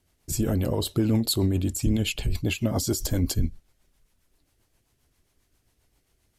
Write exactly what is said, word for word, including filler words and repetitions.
sie eine Ausbildung zur medizinisch-technischen Assistentin.